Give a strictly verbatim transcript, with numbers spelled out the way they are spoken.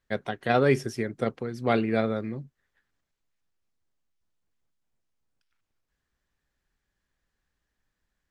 atacada y se sienta pues validada, ¿no?